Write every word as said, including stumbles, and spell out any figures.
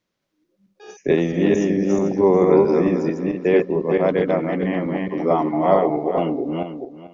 Serivisi z'ubworozi zifite uruhare runini mu kuzamura ubukungu